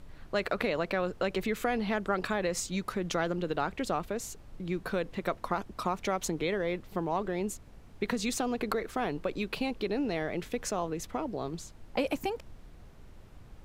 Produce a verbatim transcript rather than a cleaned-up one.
like, okay, like I was, like if your friend had bronchitis, you could drive them to the doctor's office. You could pick up cough drops and Gatorade from Walgreens because you sound like a great friend, but you can't get in there and fix all these problems. I, I think